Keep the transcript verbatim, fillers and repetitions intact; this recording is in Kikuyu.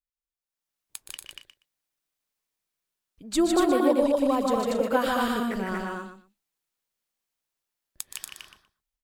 Juma nĩguo mũhiki wa Njoki ũkahanĩka.